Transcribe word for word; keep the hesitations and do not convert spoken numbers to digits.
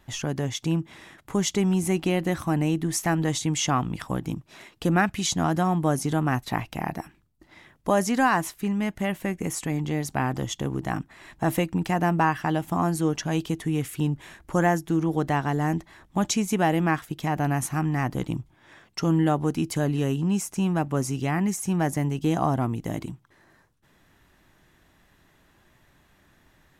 را داشتیم، پشت میز گرد خانه دوستم داشتیم شام می‌خوردیم که من پیشنهاد آن بازی را مطرح کردم. بازی را از فیلم پرفکت استرنجرز برداشته بودم و فکر می‌کردم برخلاف آن زوجهایی که توی فیلم پر از دروغ و دغلند، ما چیزی برای مخفی کردن از هم نداریم، چون لابد ایتالیایی نیستیم و بازیگر نیستیم و زندگی آرامی داریم.